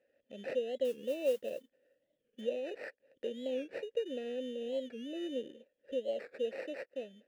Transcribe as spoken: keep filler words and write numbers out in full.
I'm sure I don't know, but yes, the name of the man named Mooney, who was Chris's friend.